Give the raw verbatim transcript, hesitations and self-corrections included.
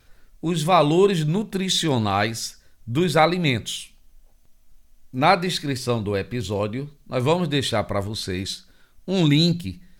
os valores nutricionais dos alimentos. Na descrição do episódio, nós vamos deixar para vocês um link